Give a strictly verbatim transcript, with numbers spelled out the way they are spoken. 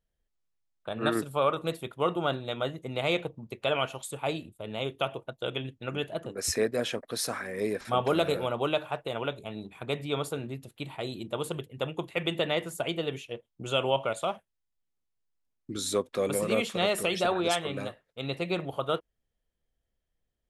كان نفس امم. الفقرات نتفليكس برضه، ما لما النهايه كانت بتتكلم عن شخص حقيقي، فالنهايه بتاعته حتى الراجل الراجل اتقتل. بس هي دي عشان قصة حقيقية، ما فانت. بقول لك، وانا بقول لك حتى، انا بقول لك يعني الحاجات دي مثلا دي تفكير حقيقي. انت بص بت... انت ممكن بتحب انت النهايات السعيده اللي مش مش زي الواقع، صح؟ بالظبط اه، بس لو دي انا مش نهايه اتفرجت سعيده وعشت قوي، الاحداث يعني كلها. ان ان تاجر مخدرات